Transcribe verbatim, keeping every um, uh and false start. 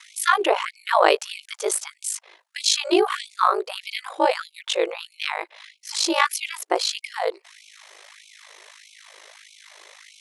Sandra had no idea of the distance, but she knew how long David and Hoyle were journeying there, so she answered as best she could.